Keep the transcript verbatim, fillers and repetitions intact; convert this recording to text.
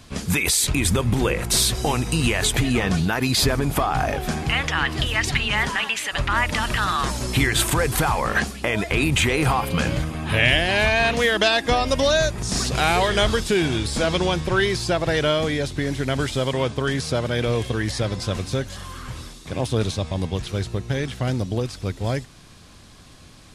This is The Blitz on E S P N ninety-seven point five. And on E S P N ninety-seven point five dot com. Here's Fred Faour and A J Hoffman. And we are back on The Blitz. Hour number two, seven one three, seven eight zero. E S P N's your number, seven one three, seven eight zero, three seven seven six. You can also hit us up on the Blitz Facebook page. Find The Blitz, click like.